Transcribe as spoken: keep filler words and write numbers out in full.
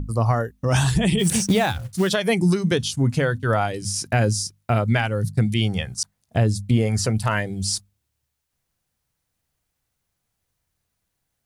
the heart, right? Yeah. Which I think Lubitsch would characterize as a matter of convenience, as being sometimes